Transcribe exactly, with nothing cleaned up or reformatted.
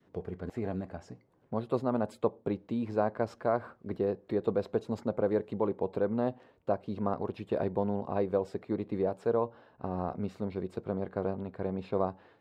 poprípade firemné kasy? Môže to znamenať stop pri tých zákazkách, kde tieto bezpečnostné previerky boli potrebné. Takých má určite aj Bonul, aj Well Security viacero a myslím, že vicepremiérka Veronika Remišová